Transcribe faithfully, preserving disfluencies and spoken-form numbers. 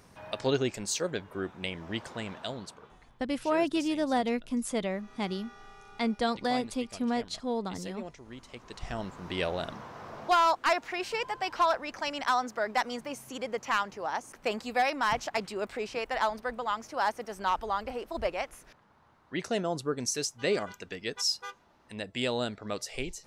a politically conservative group named Reclaim Ellensburg. But before I give you the letter, consider, Hetty, and don't let it take too much hold on you. They say they want to retake the town from B L M. Well, I appreciate that they call it Reclaiming Ellensburg. That means they ceded the town to us. Thank you very much. I do appreciate that Ellensburg belongs to us. It does not belong to hateful bigots. Reclaim Ellensburg insists they aren't the bigots, and that B L M promotes hate